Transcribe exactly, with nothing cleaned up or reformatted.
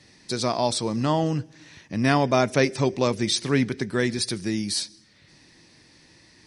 as I also am known. And now abide faith, hope, love, these three, but the greatest of these